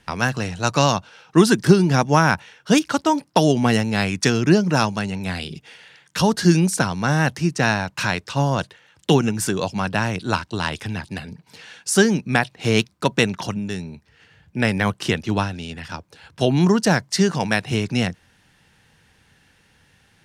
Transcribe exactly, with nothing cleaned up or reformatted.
เอามากเลยแล้วก็รู้สึกทึ่งครับว่าเฮ้ยเขาต้องโตมายังไงเจอเรื่องราวมายังไงเขาถึงสามารถที่จะถ่ายทอดตัวหนังสือออกมาได้หลากหลายขนาดนั้นซึ่งแมทเฮกก็เป็นคนหนึ่งในแนวเขียนที่ว่านี้นะครับผมรู้จักชื่อของแมทเฮกเนี่ย